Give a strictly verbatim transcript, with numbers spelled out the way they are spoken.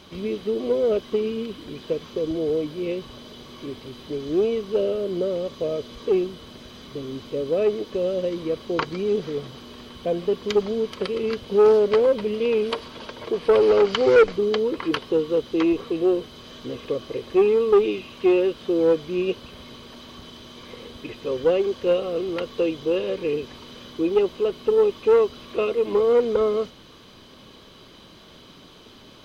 Візумати і серце моє, і пісні занапастив. Дивися, Ванька, я побігла, там, де пливуть три кораблі, упала в воду і все затихло, знайшла прихилище собі. Пішов Ванька на той берег, вийняв платочок з кармана,